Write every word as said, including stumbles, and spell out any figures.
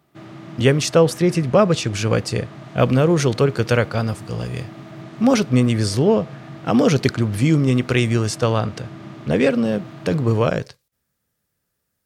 Я мечтал встретить бабочек в животе, а обнаружил только тараканов в голове. Может, мне не везло, а может, и к любви у меня не проявилось таланта. Наверное, так бывает.